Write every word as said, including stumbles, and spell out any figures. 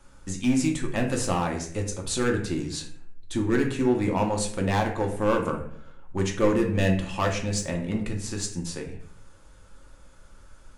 It is easy to emphasize its absurdities, to ridicule the almost fanatical fervor which goaded men to harshness and inconsistency.